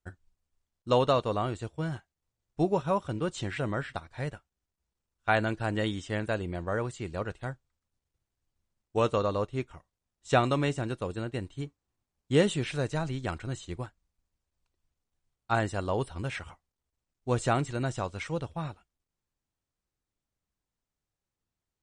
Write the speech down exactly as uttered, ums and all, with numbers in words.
楼道走廊有些昏暗，不过还有很多寝室的门是打开的，还能看见一些人在里面玩游戏聊着天。我走到楼梯口，想都没想就走进了电梯，也许是在家里养成的习惯。按下楼层的时候，我想起了那小子说的话了。